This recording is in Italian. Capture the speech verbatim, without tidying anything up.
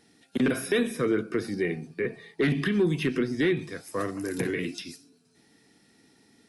In assenza del presidente, è il primo vicepresidente a farne le leggi.